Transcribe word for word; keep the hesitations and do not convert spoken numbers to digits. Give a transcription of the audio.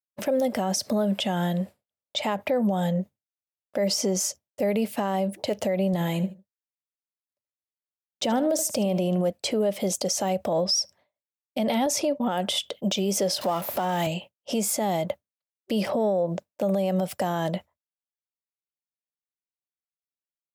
From the Gospel of John, chapter one, verses thirty-five to thirty-nine. John was standing with two of his disciples, and as he watched Jesus walk by, he said, "Behold, the Lamb of God."